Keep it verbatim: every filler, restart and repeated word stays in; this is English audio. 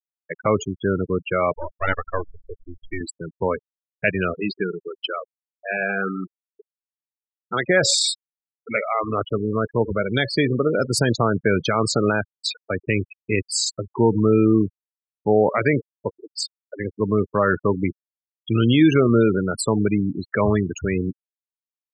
The coach is doing a good job, or whatever coach you choose to employ. Eddie, no, he's doing a good job. Um, and I guess, like, I'm not sure we might talk about it next season, but at the same time, Bill Johnson left. I think it's a good move for, I think, it's, I think it's a good move for Irish rugby. It's an unusual move in that somebody is going between